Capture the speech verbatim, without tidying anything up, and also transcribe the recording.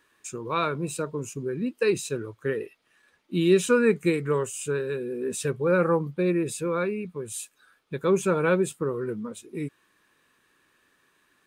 va a misa con su velita y se lo cree. Y eso de que los eh, se pueda romper eso ahí, pues le causa graves problemas. Y